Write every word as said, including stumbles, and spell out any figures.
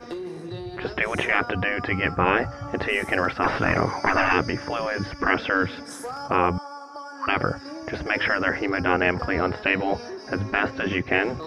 Just do what you have to do to get by until you can resuscitate them, whether that be fluids, pressors, uh, whatever. Just make sure they're hemodynamically unstable as best as you can.